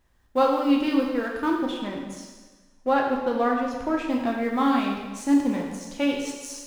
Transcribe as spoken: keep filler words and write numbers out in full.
What will you do with your accomplishments? What with the largest portion of your mind, sentiments, tastes,